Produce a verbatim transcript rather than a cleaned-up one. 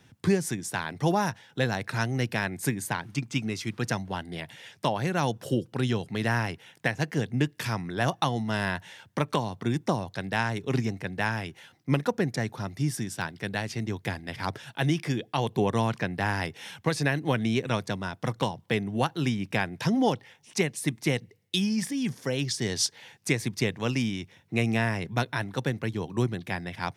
เพื่อสื่อสารเพราะว่าหลายๆครั้งในการสื่อสารจริงๆในชีวิตประจำวันเนี่ยต่อให้เราผูกประโยคไม่ได้แต่ถ้าเกิดนึกคำแล้วเอามาประกอบหรือต่อกันได้เรียงกันได้มันก็เป็นใจความที่สื่อสารกันได้เช่นเดียวกันนะครับอันนี้คือเอาตัวรอดกันได้เพราะฉะนั้นวันนี้เราจะมาประกอบเป็นวลีกันทั้งหมดเจ็ดสิบเจ็ดeasy phrases เจ็ดสิบเจ็ดวลีง่ายๆบางอันก็เป็นประโยคด้วยเหมือนกันนะครับ